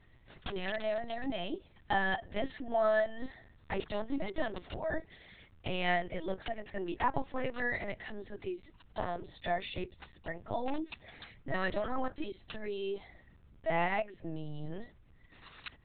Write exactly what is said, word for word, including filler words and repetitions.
Nair, Nair, Nair, Nay. Uh, this one I don't think I've done before, and it looks like it's going to be apple flavor, and it comes with these um, star-shaped sprinkles. Now, I don't know what these three bags mean,